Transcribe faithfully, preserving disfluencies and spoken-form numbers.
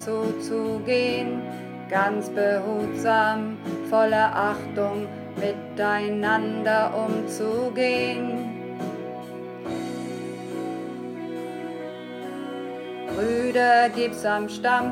so zu gehen, ganz behutsam, voller Achtung miteinander umzugehen. Brüder gibt's am Stamm,